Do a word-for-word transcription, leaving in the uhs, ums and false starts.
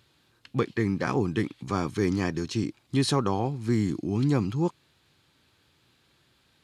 Bệnh tình đã ổn định và về nhà điều trị, nhưng sau đó vì uống nhầm thuốc